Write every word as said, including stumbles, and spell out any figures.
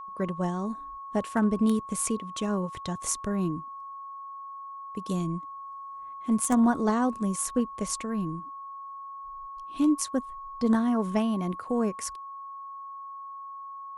sacred well that from beneath the seat of Jove doth spring. Begin, and somewhat loudly sweep the string. Hence with denial vain and coy excuse,